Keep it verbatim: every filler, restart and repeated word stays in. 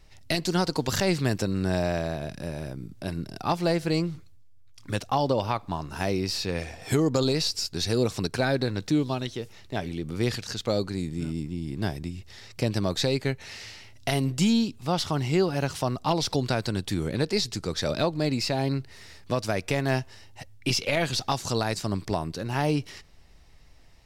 En toen had ik op een gegeven moment een, uh, uh, een aflevering met Aldo Hakman. Hij is uh, herbalist, dus heel erg van de kruiden, natuurmannetje. Nou, jullie hebben Wigert gesproken, die, die, die, nou, die kent hem ook zeker. En die was gewoon heel erg van alles komt uit de natuur. En dat is natuurlijk ook zo. Elk medicijn wat wij kennen is ergens afgeleid van een plant. En hij